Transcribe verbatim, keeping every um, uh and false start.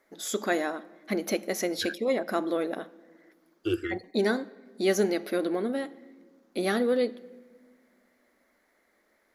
su kayağı. Hani tekne seni çekiyor ya kabloyla. Hı hı. Yani inan yazın yapıyordum onu ve yani böyle